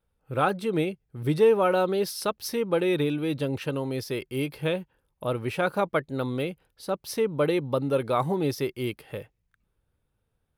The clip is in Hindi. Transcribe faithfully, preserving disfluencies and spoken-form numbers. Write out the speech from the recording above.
राज्य में विजयवाड़ा में सबसे बड़े रेलवे जंक्शनों में से एक है और विशाखापट्टनम में सबसे बड़े बंदरगाहों में से एक है।